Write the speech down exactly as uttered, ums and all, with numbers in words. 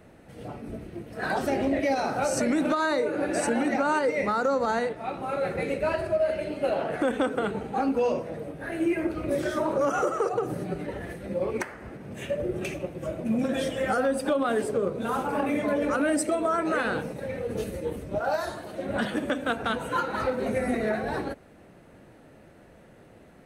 सुमित भाई सुमित भाई मारो भाई हमको अब इसको मार इसको अब इसको मारना